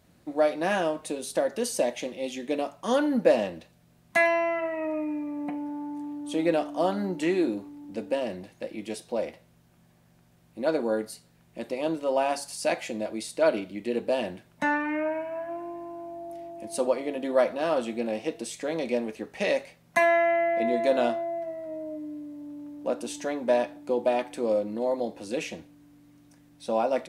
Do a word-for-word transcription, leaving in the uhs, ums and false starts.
right now, to start this section, is you're going to unbend. So you're going to undo the bend that you just played. In other words, at the end of the last section that we studied, you did a bend. And so what you're going to do right now is you're going to hit the string again with your pick, and you're going to let the string back go back to a normal position. So I like